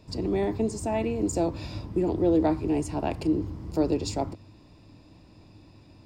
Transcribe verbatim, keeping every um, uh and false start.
in American society, and so we don't really recognize how that can further disrupt